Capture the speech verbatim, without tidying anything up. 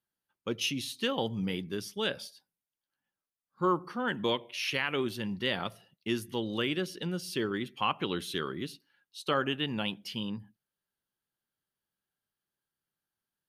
but she still made this list. Her current book, Shadows in Death, is the latest in the series, popular series, started in nineteen